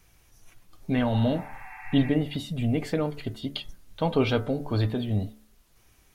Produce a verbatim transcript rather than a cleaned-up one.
Néanmoins, il bénéficie d'une excellente critique tant au Japon qu'aux États-Unis.